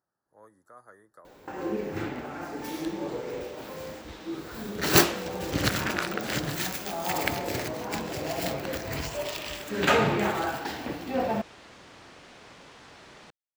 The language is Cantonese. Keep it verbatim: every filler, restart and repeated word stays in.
我而家喺九。